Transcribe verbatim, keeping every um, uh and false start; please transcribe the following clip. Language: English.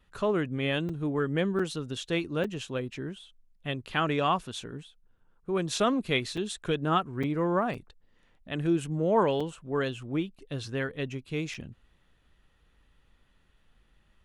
colored men who were members of the state legislatures and county officers, who in some cases could not read or write, and whose morals were as weak as their education.